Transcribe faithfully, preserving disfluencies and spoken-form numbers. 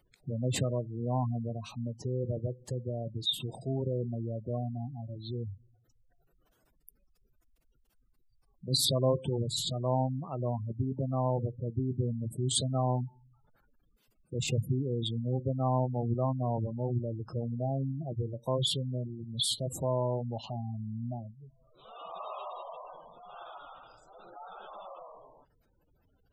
ونشر الرياح برحمته وابتدى بالصخور ميدان أرضه. بالصلاة والسلام على حبيبنا وطبيب نفوسنا وشفيع ذنوبنا مولانا ومولى الكونين أبي القاسم المصطفى محمد.